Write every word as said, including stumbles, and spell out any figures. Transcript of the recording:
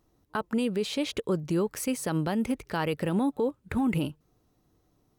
अपने विशिष्ट उद्योग से संबंधित कार्यक्रमों को ढूंढें।